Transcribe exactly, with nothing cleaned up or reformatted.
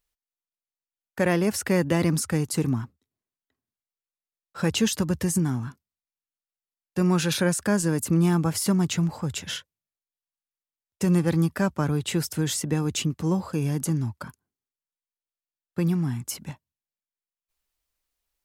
Королевская Даремская тюрьма. Хочу, чтобы ты знала. Ты можешь рассказывать мне обо всем, о чем хочешь. Ты наверняка порой чувствуешь себя очень плохо и одиноко. Понимаю тебя.